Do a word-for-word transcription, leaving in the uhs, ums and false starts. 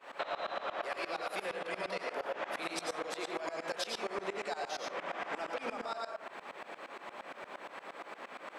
E arriva alla fine del primo tempo, finiscono così quarantacinque minuti di calcio, una prima parte